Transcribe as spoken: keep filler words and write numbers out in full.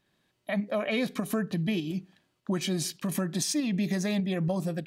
and or A is preferred to B, which is preferred to C because A and B are both at the